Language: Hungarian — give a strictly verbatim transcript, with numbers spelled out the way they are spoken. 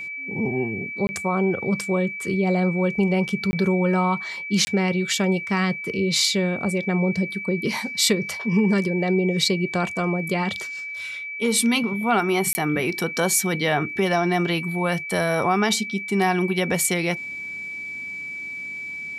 ott van, ott volt, jelen volt, mindenki tud róla, ismerjük Sanyikát, és azért nem mondhatjuk, hogy sőt, nagyon nem minőségi tartalmat gyárt. És még valami eszembe jutott az, hogy például nemrég volt Almási Kitti nálunk, ugye beszélget